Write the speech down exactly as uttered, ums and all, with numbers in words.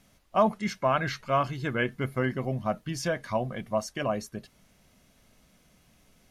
Auch die spanischsprachige Weltbevölkerung hat bisher kaum etwas geleistet.